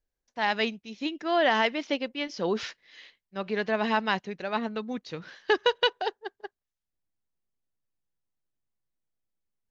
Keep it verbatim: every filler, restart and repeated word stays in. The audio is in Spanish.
Hasta veinticinco horas. Hay veces que pienso, uff, no quiero trabajar más, estoy trabajando mucho.